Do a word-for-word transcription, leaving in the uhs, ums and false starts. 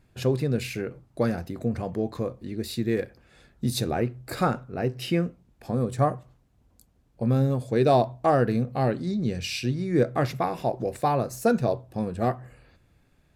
收听的是关雅迪共创播客一个系列，一起来看来听朋友圈。我们回到二零二一年十一月二十八号，我发了三条朋友圈。